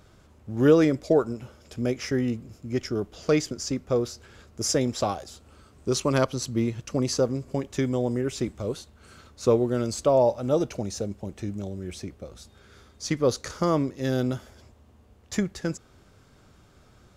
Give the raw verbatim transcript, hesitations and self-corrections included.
Really important to make sure you get your replacement seat post the same size. This one happens to be a twenty-seven point two millimeter seat post, so we're going to install another twenty-seven point two millimeter seat post. Seat posts come in two tenths.